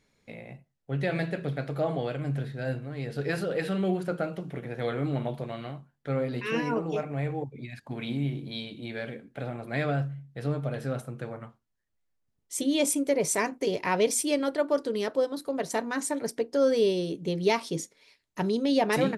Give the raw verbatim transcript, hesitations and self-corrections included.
Eh, últimamente pues me ha tocado moverme entre ciudades, ¿no? Y eso, eso, eso no me gusta tanto porque se vuelve monótono, ¿no? Pero el hecho de ir Ah, a un ok. lugar nuevo y descubrir y, y ver personas nuevas, eso me parece bastante bueno. Sí, es interesante. A ver si en otra oportunidad podemos conversar más al respecto de, de viajes. A mí me llamaron